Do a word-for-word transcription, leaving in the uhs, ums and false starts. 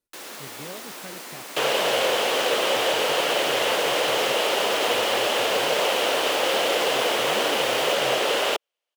Miguel was trying to capture